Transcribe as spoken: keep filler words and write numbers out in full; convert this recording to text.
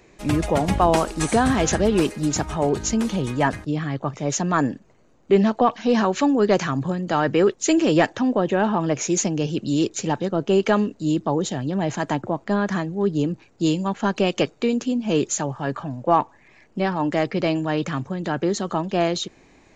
與廣播，而家係十一月二十號星期日，以下國際新聞。聯合國氣候峰會嘅談判代表星期日通過咗一項歷史性嘅協議，設立一個基金，以補償因為發達國家碳污染而惡化嘅極端天氣受害窮國。呢一項嘅決定為談判代表所講嘅